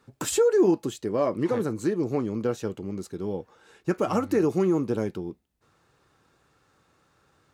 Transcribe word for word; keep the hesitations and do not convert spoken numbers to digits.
読書量としては三上さん随分本読んでらっしゃると思うんですけど、はい、やっぱりある程度本読んでないと